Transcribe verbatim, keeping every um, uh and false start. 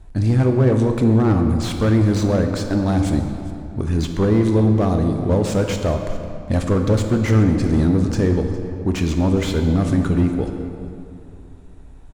And he had a way of looking round and spreading his legs and laughing, with his brave little body well fetched up, after a desperate journey to the end of the table, which his mother said nothing could equal.